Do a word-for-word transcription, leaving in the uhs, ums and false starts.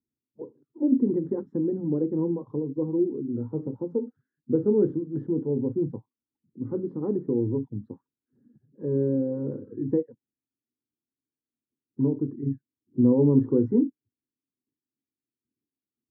ممكن كان في أحسن منهم، ولكن هم خلاص ظهروا، اللي حصل حصل، بس هم مش مش متوظفين صح، ما حدش عارف يوظفهم صح. آآ زي نقطة إيه؟ إن هم مش كويسين؟